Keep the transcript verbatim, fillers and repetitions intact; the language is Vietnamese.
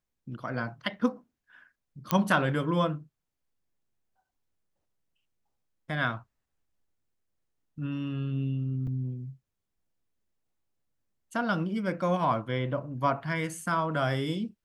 gọi là thách thức, không trả lời được luôn. Thế nào? Uhm... chắc là nghĩ về câu hỏi về động vật hay sao đấy.